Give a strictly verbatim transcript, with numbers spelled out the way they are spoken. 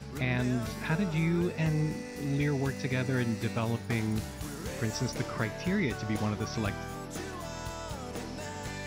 And how did you and Lear work together in developing, for instance, the criteria to be one of the select